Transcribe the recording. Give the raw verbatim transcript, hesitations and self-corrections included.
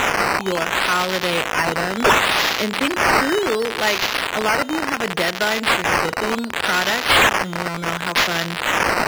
your holiday items and think through, like, a lot of you have a deadline for shipping products, and we all know how fun